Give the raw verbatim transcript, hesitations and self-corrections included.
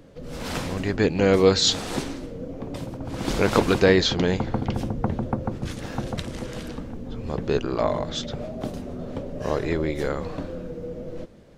I'm already a bit nervous. It's been a couple of days for me. So I'm a bit lost. Right, here we go.